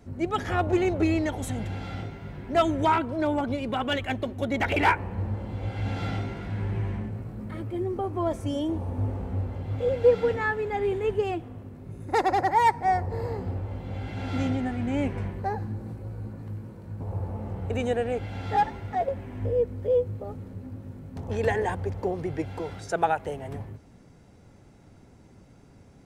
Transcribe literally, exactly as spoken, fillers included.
Di ba kabilin-bilin ako sa inyo na huwag na huwag niyo ibabalik ang tungkod ni Dakila? Ah, ganun ba, bossing? Eh, hindi po namin narinig eh. Hindi niyo narinig. Huh? Hindi niyo narinig. Ay, hindi po. Ilalapit ko ang bibig ko sa mga tenga niyo.